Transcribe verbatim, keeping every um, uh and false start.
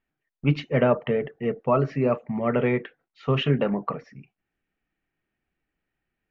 which adopted a policy of moderate social democracy.